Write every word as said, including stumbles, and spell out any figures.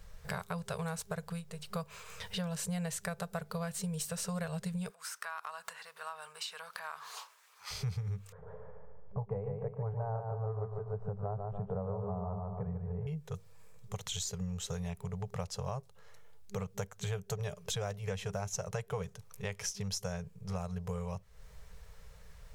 Auta u nás parkují teďko, že vlastně dneska ta parkovací místa jsou relativně úzká, ale tehdy byla velmi široká. OK, tak možná se z nás připravil na krizi, to, protože jste v ní museli nějakou dobu pracovat, pro, takže to mě přivádí k další otázce a to je COVID. Jak s tím jste zvládli bojovat?